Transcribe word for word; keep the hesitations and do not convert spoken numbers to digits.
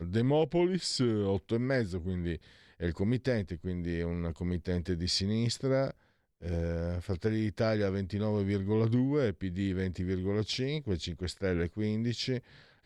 Demopolis otto e mezzo, quindi è il committente, quindi è un committente di sinistra. eh, Fratelli d'Italia ventinove virgola due, P D venti virgola cinque, cinque Stelle quindici,